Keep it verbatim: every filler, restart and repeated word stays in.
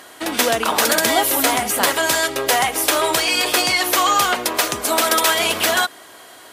dua ribu dua puluh empat.